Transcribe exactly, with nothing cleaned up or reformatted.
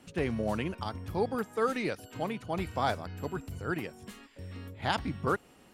Thursday morning, October thirtieth, twenty twenty-five. October thirtieth. Happy birthday.